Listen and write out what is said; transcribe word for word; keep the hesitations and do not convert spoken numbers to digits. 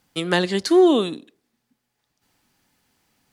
Et malgré tout,